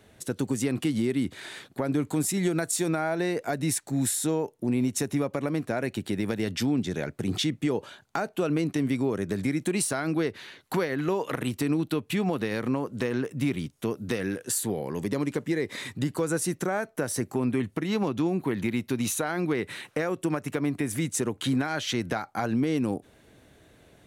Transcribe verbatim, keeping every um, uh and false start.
È stato così anche ieri, quando il Consiglio nazionale ha discusso un'iniziativa parlamentare che chiedeva di aggiungere al principio attualmente in vigore del diritto di sangue quello ritenuto più moderno del diritto del suolo. Vediamo di capire di cosa si tratta. Secondo il primo, dunque, il diritto di sangue è automaticamente svizzero chi nasce da almeno